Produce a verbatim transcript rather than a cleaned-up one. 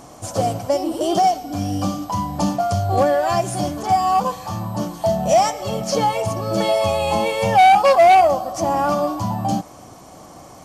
Stick then heave it, we're icing down, and he chased me.